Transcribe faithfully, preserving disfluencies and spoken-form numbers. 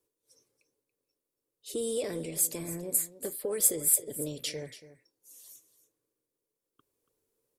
He understands the forces of nature.